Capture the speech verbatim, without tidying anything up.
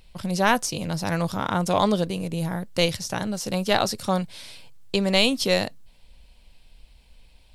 organisatie. En dan zijn er nog een aantal andere dingen die haar tegenstaan. Dat ze denkt, ja, als ik gewoon in mijn eentje